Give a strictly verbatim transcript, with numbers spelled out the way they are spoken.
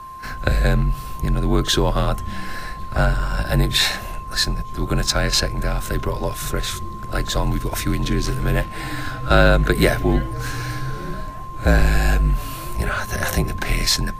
Um, you know, they worked so hard, uh, and it was, listen, they were going to tie a second half. They brought a lot of fresh legs on. We've got a few injuries at the minute, um, but yeah, well, um, you know, I, th I think the pace and the